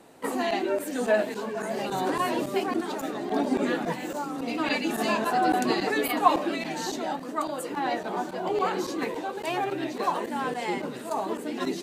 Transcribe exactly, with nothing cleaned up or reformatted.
Oh, actually,